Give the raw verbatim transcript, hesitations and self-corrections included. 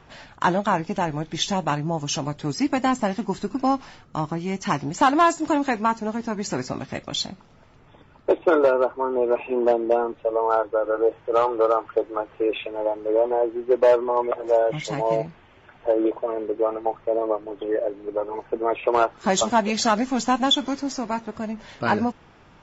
الان قراره که در مورد بیشتر برای ما و شما توضیح بده از طریق گفتگو با آقای تلیمی. سلام عرض می‌کنیم خدمتتون آقای تابیر، صبحتون بخیر باشه. بسم الله الرحمن الرحیم. بنده سلام عرض ادب احترام دارم خدمت شنوندگان عزیز برنامه و شما تهیه کنندگان محترم و مجری عزیز برنامه. خدمت شما خواهش می‌کنم یک شبه فرصت نشد با تو صحبت بکنیم. الان